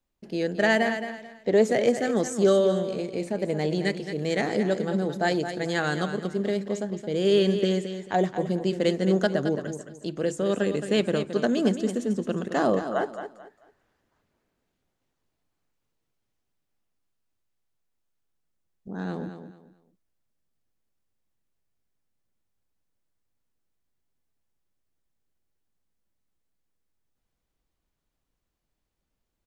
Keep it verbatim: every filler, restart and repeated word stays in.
que yo entrara, pero esa, esa emoción, e- esa adrenalina que genera es lo que más me gustaba y extrañaba, ¿no? Porque siempre ves cosas diferentes, hablas con gente diferente, nunca te aburres. Y por eso regresé, pero tú también estuviste en supermercado, ¿verdad? Wow.